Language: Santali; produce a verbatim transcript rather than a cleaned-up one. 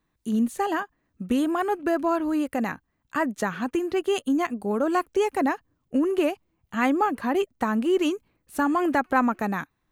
ᱤᱧ ᱥᱟᱞᱟᱜ ᱵᱮᱢᱟᱱᱚᱛ ᱵᱮᱣᱦᱟᱨ ᱦᱩᱭ ᱟᱠᱟᱱᱟ ᱟᱨ ᱡᱟᱦᱟᱸ ᱛᱤᱱ ᱨᱮᱜᱮ ᱤᱧᱟᱹᱜ ᱜᱚᱲᱚ ᱞᱟᱹᱠᱛᱤ ᱟᱠᱟᱱᱟ ᱩᱱᱜᱮ ᱟᱭᱢᱟ ᱜᱷᱟᱹᱲᱤᱡ ᱛᱟᱸᱜᱤᱭ ᱨᱤᱧ ᱥᱟᱢᱟᱝ ᱫᱟᱯᱨᱟᱢ ᱟᱠᱟᱱᱟ ᱾